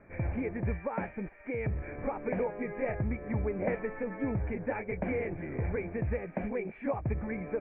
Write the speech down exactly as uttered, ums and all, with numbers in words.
Here to devise some scams, profit off your death, meet you in heaven so you can die again. Razors edge swing, sharp degrees of